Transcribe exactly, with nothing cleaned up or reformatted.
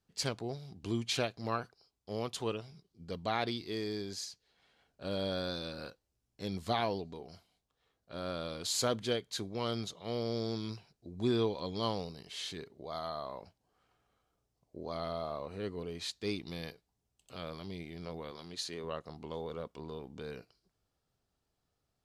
Temple, blue check mark on Twitter. The body is uh, inviolable, uh, subject to one's own will alone and shit. Wow. Wow. Here go their statement. Uh, let me, you know what? Let me see if I can blow it up a little bit.